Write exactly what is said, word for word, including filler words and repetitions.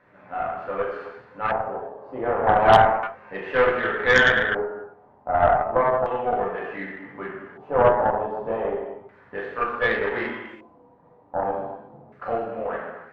Uh, so it's nice to see her all out. It shows your care and your uh, love for the Lord that you would show up on this day, this first day of the week, on this cold morning.